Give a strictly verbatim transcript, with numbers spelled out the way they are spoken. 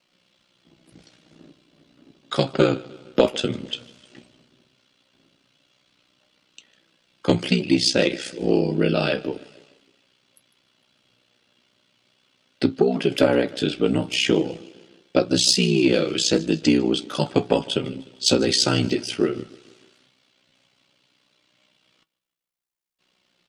Copper-bottomed. Completely safe or reliable. The board of directors were not sure, but the C E O said the deal was copper-bottomed, so they signed it through.